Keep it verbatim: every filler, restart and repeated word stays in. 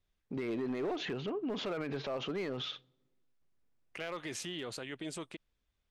de, de negocios, ¿no? No solamente Estados Unidos. Claro que sí, o sea, yo pienso que